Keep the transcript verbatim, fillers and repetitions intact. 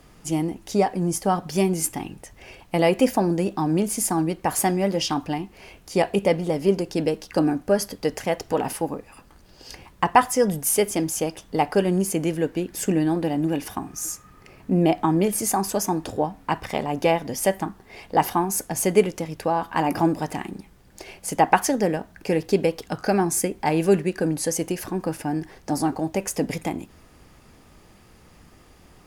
qui a une histoire bien distincte. Elle a été fondée en mille six cent huit par Samuel de Champlain, qui a établi la ville de Québec comme un poste de traite pour la fourrure. À partir du dix-septième siècle, la colonie s'est développée sous le nom de la Nouvelle-France. Mais en mille six cent soixante-trois, après la guerre de Sept Ans, la France a cédé le territoire à la Grande-Bretagne. C'est à partir de là que le Québec a commencé à évoluer comme une société francophone dans un contexte britannique.